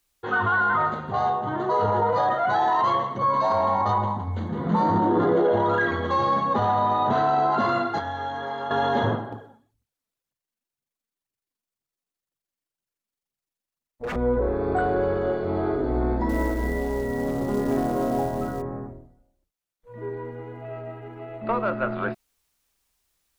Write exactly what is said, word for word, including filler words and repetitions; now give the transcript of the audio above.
Todas las